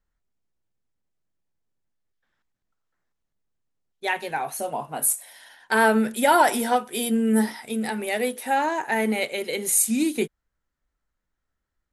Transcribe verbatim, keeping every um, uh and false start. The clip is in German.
Ja, genau, so machen wir's. Ähm, ja, ich habe in, in Amerika eine L L C